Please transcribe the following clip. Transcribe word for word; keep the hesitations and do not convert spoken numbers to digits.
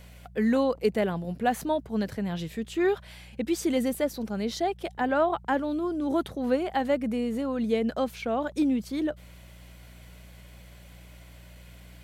L'eau est-elle un bon placement pour notre énergie future ? Et puis si les essais sont un échec, alors allons-nous nous retrouver avec des éoliennes offshore inutiles ?